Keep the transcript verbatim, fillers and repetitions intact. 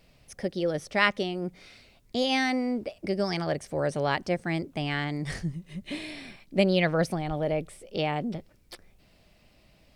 It's cookieless tracking. And Google Analytics four is a lot different than, than Universal Analytics. And